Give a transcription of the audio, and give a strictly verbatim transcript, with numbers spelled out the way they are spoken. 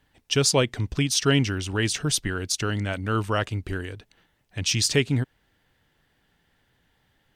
just like complete strangers raised her spirits during that nerve-wracking period, and she's taking her